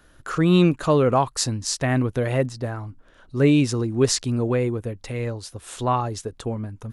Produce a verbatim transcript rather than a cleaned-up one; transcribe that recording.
Cream-colored oxen stand with their heads down, lazily whisking away with their tails the flies that torment them.